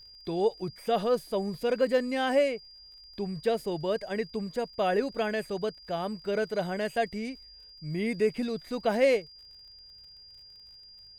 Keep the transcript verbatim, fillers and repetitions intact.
तो उत्साह संसर्गजन्य आहे! तुमच्यासोबत आणि तुमच्या पाळीव प्राण्यासोबत काम करत राहण्यासाठी मी देखील उत्सुक आहे.